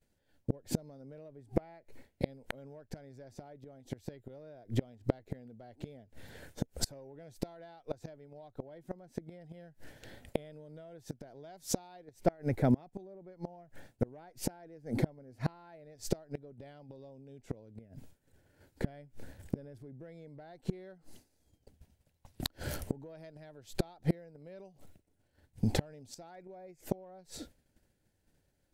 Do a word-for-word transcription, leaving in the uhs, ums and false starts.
Worked some on the middle of his back, and, and worked on his S I joints or sacroiliac joints back here in the back end. So, so we're going to start out. Let's have him walk away from us again here. And we'll notice that that left side is starting to come up a little bit more. The right side isn't coming as high, and it's starting to go down below neutral again. Okay? Then as we bring him back here, we'll go ahead and have her stop here in the middle and turn him sideways for us.